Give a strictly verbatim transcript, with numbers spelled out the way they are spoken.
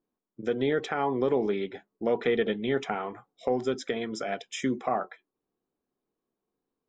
The Neartown Little League, located in Neartown, holds its games at Chew Park.